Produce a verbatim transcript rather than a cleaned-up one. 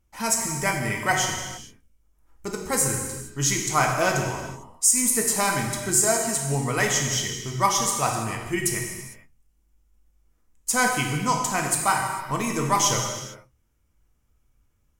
has condemned the aggression. But the president, Recep Tayyip Erdogan, seems determined to preserve his warm relationship with Russia's Vladimir Putin. Turkey would not turn its back on either Russia